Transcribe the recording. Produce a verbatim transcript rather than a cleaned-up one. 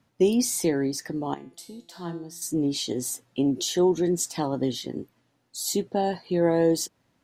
These series combine two timeless niches in children's television: superheroes